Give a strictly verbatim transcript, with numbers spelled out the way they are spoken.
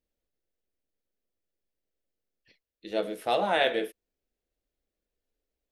Já ouvi falar, é,